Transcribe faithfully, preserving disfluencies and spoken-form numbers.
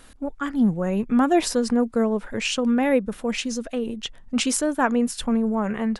Well, anyway, Mother says no girl of hers she'll marry before she's of age, and she says that means twenty-one, and